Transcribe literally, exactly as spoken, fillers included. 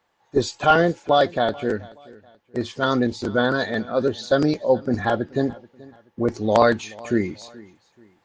This tyrant flycatcher is found in savanna and other semi-open habitat with large trees.